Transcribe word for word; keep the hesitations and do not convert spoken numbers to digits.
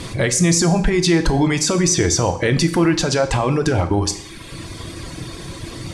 엑스니에스 홈페이지의 도구 및 서비스에서 엠티 포를 찾아 다운로드하고